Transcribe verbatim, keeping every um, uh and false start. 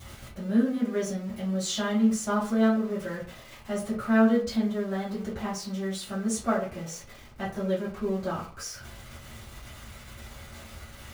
The moon had risen and was shining softly on the river as the crowded tender landed the passengers from the Spartacus at the Liverpool docks.